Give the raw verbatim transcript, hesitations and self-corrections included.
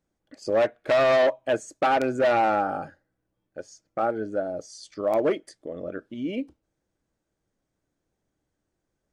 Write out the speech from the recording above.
Select Carl Esparza. Esparza strawweight. Going to letter E.